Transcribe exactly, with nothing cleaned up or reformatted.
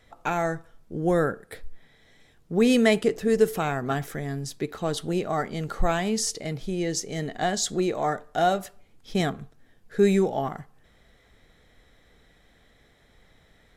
our work. We make it through the fire, my friends, because we are in Christ and He is in us. We are of Him, who you are.